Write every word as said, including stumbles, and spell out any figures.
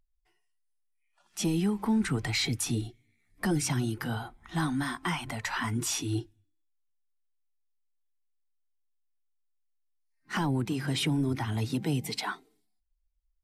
解忧公主的事迹更像一个浪漫爱的传奇。汉武帝和匈奴打了一辈子仗，